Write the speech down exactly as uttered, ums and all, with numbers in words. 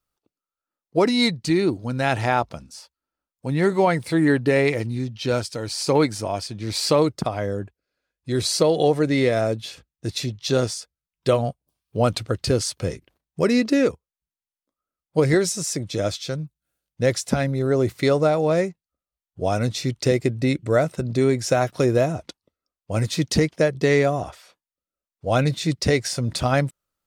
What do you do when that happens? When you're going through your day and you just are so exhausted, you're so tired, you're so over the edge that you just don't want to participate. What do you do? Well, here's the suggestion. Next time you really feel that way, why don't you take a deep breath and do exactly that? Why don't you take that day off? Why don't you take some time